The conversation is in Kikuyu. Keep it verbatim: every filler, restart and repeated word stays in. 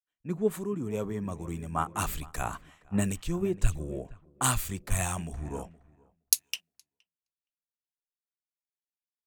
niguo bũrũri ũrĩa wĩ magũrũ-inĩ ma Afrika na nĩkĩo wĩtagwo Afrika ya mũhuro.